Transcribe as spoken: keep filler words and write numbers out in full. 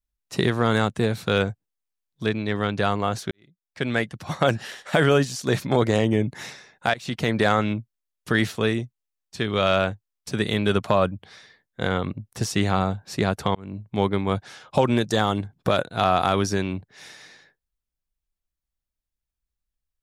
to everyone out there for letting everyone down last week. Couldn't make the pod. I really just left Morg hanging. I actually came down briefly to uh, to the end of the pod um, to see how see how Tom and Morgan were holding it down. But uh, I was in